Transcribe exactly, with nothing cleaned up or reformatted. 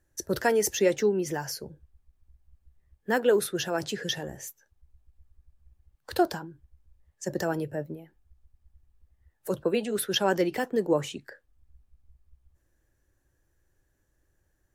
Spotkanie z przyjaciółmi z lasu. Nagle usłyszała cichy szelest. Kto tam? Zapytała niepewnie. W odpowiedzi usłyszała delikatny głosik.